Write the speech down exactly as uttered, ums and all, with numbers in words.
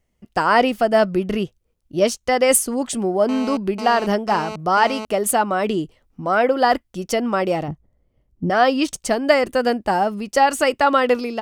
ತಾರೀಫದ ಬಿಡ್ರಿ ಎಷ್ಟರೇ ಸೂಕ್ಷ್ಮ್ ಒಂದೂ ಬಿಡ್ಲಾರ್ದ್ಹಂಗ ಬಾರೀಕ್ ಕೆಲ್ಸಾ ಮಾಡಿ ಮಾಡುಲಾರ್ ಕಿಚನ್ ಮಾಡ್ಯಾರ, ನಾ ಇಷ್ಟ್ ಛಂದ ಇರ್ತದಂತ ವಿಚಾರ್ ಸೈತ ಮಾಡಿರ್ಲಿಲ್ಲ.